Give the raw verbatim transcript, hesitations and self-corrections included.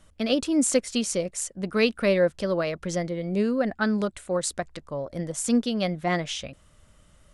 In eighteen sixty-six, the Great Crater of Kilauea presented a new and unlooked-for spectacle in the sinking and vanishing